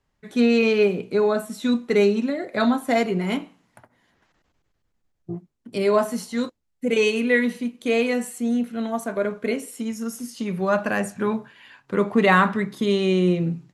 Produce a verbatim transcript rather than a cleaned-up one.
Porque eu assisti o trailer, é uma série, né? Eu assisti o trailer e fiquei assim, falei, nossa, agora eu preciso assistir, vou atrás para eu procurar, porque